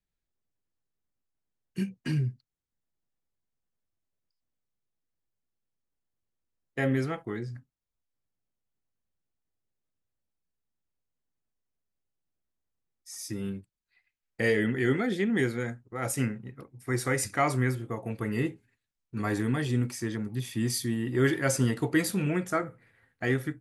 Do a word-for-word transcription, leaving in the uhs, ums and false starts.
É a mesma coisa. Sim. É, eu, eu imagino mesmo, né? Assim, foi só esse caso mesmo que eu acompanhei, mas eu imagino que seja muito difícil e eu, assim, é que eu penso muito, sabe? Aí eu fico